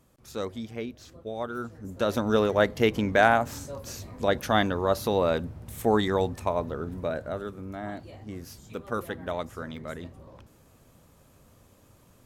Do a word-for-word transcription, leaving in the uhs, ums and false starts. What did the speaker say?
So he hates water, doesn't really like taking baths. It's like trying to wrestle a four-year-old toddler, but other than that, he's the perfect dog for anybody.